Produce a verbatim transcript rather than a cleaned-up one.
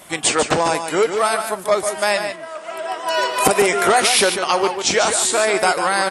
To reply, good round from both men. For the aggression, I would just say that round